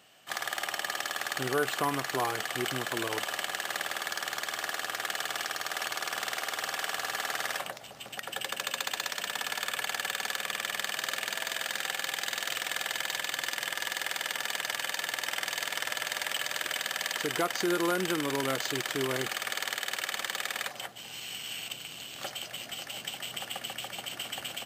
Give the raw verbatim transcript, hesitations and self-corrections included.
Reversed on the fly, even with a load. It's a gutsy little engine, little S E two A.